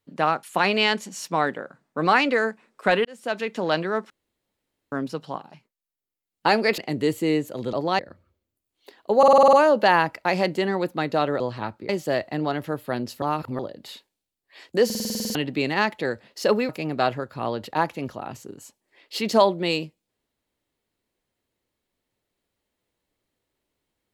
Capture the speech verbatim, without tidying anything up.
dot finance smarter. Reminder, credit is subject to lender approval. Terms apply. I'm Gretchen, and this is A Little Liar. A while back, I had dinner with my daughter, Little Happy, Isa, and one of her friends from college. This wanted to be an actor, so we were talking about her college acting classes. She told me,